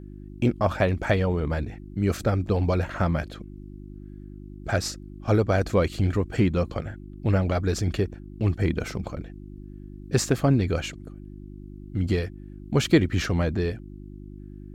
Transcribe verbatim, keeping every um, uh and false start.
این آخرین پیام منه. میفتم دنبال همتون. پس حالا باید وایکینگ رو پیدا کنن. اونم قبل از اینکه اون پیداشون کنه. استفان نگاش میکنه. میگه مشکلی پیش اومده؟